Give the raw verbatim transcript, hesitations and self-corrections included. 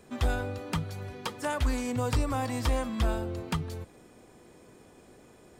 Tabwino zima December